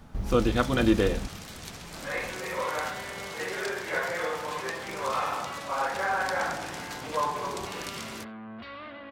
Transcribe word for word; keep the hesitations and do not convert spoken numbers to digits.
สวัสดีครับคุณอดิเดช